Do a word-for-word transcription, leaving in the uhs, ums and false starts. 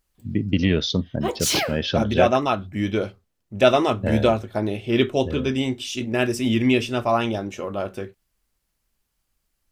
Bi- biliyorsun hani Evet. çatışma Ya bir de yaşanacak. adamlar büyüdü. Bir de adamlar büyüdü Evet, artık. Hani Harry Potter evet. dediğin kişi neredeyse yirmi yaşına falan gelmiş orada artık.